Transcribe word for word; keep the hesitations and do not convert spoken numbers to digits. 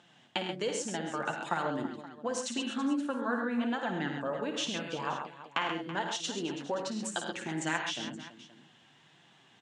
and this member of Parliament was to be hung for murdering another member, which, no doubt, added much to the importance of the transaction.